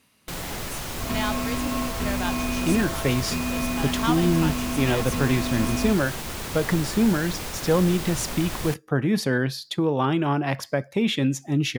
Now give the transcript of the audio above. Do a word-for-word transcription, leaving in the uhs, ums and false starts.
Now, the reason we consider about interface between, you know, the producer and consumer, but consumers still need to speak with producers to align on expectations and share